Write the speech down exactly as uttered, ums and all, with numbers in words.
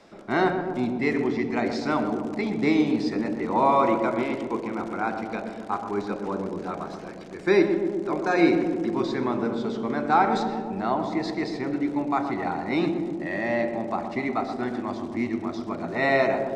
Hã? Em termos de traição, ou tendência, né? Teoricamente, porque na prática a coisa pode mudar bastante, perfeito? Então tá aí, e você mandando seus comentários, não se esquecendo de compartilhar, hein? É, compartilhe bastante o nosso vídeo com a sua galera.